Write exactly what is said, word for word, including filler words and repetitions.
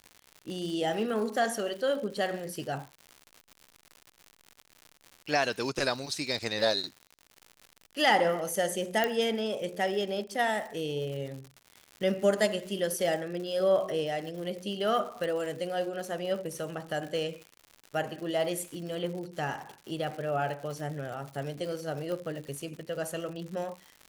Y a mí me gusta sobre todo escuchar música. Claro, ¿te gusta la música en general? Claro, o sea, si está bien, he- está bien hecha, eh, no importa qué estilo sea, no me niego eh, a ningún estilo, pero bueno, tengo algunos amigos que son bastante particulares y no les gusta ir a probar cosas nuevas. También tengo esos amigos con los que siempre tengo que hacer lo mismo